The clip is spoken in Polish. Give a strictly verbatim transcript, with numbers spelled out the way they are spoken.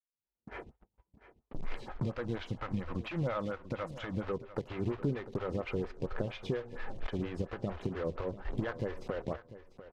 Do tego jeszcze pewnie wrócimy, ale teraz przejdę do takiej rutyny, która zawsze jest w podcaście, czyli zapytam Ciebie o to, jaka jest Twoja